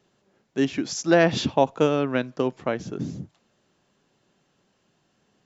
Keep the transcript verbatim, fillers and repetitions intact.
they should slash hawker rental prices